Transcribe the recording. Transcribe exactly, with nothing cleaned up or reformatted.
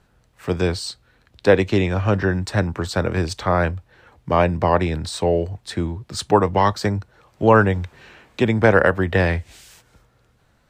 For this, dedicating one hundred ten percent of his time, mind, body, and soul to the sport of boxing, learning, getting better every day.